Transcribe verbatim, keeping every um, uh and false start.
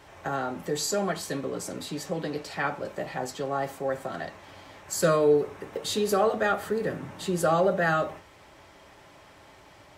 um, there's so much symbolism. She's holding a tablet that has July fourth on it. So she's all about freedom. She's all about